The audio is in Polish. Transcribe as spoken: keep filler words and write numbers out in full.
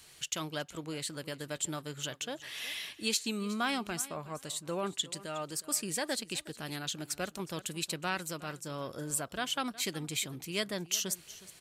ciągle próbuję się dowiadywać nowych rzeczy. Jeśli mają Państwo ochotę się dołączyć do dyskusji i zadać jakieś pytania naszym ekspertom, to oczywiście bardzo, bardzo zapraszam. siedemdziesiąt jeden trzysta